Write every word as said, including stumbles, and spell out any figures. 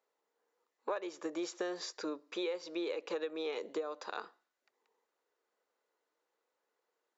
What is the distance to P S B Academy at Delta?